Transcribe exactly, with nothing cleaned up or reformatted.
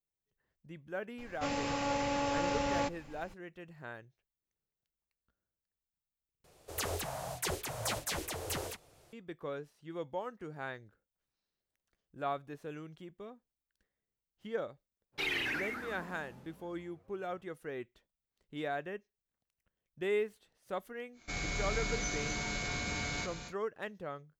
the bloody wrappings and looked at his lacerated hand. Because you were born to hang, laughed the saloon keeper. Here, lend me a hand before you pull out your freight, he added, dazed, suffering intolerable pain from throat and tongue,